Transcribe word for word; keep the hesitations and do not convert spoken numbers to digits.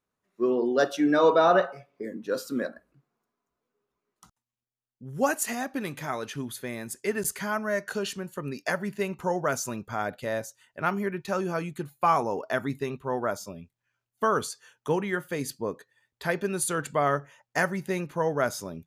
We'll let you know about it here in just a minute. What's happening, College Hoops fans? It is Conrad Cushman from the Everything Pro Wrestling podcast, and I'm here to tell you how you can follow Everything Pro Wrestling. First, go to your Facebook, type in the search bar, Everything Pro Wrestling.